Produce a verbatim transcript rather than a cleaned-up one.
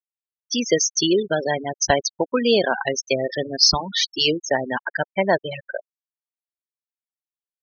Dieser Stil war seinerzeit populärer als der Renaissance-Stil seiner A-cappella-Werke.